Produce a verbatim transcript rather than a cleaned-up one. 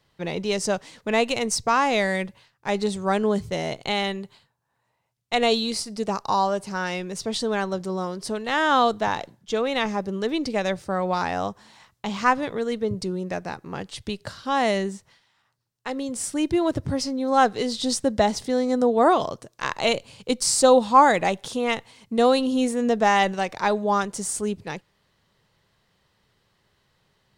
an idea. So when I get inspired, I just run with it. And and I used to do that all the time, especially when I lived alone. So now that Joey and I have been living together for a while, I haven't really been doing that that much because, I mean, sleeping with a person you love is just the best feeling in the world. I, it's so hard. I can't, knowing he's in the bed, like I want to sleep now.